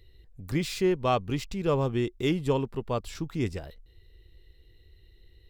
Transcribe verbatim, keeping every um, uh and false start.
গ্রীষ্মে বা বৃষ্টির অভাবে এই জলপ্রপাত শুকিয়ে যায়।